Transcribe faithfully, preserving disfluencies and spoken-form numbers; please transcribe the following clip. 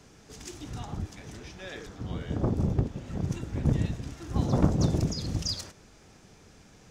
Ja. Ganz schön schnell, toll.